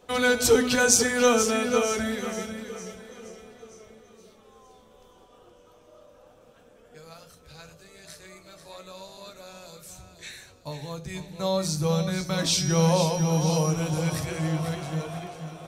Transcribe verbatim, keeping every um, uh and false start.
تو کسی را نداری. آقا دید نازدانه مشیاب و وارد خیمه